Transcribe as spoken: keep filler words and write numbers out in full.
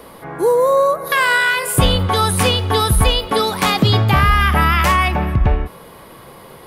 Uh, ah, sinto, sinto, sinto every time.